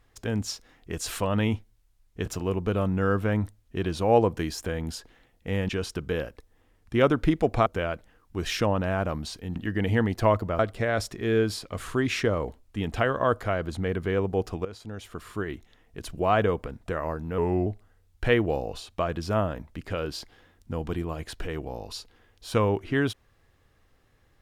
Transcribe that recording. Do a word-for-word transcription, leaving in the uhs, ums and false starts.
It's funny. It's a little bit unnerving. It is all of these things and just a bit. The other people pop that with Sean Adams, and you're going to hear me talk about it. The podcast is a free show. The entire archive is made available to listeners for free. It's wide open. There are no paywalls by design because nobody likes paywalls. So here's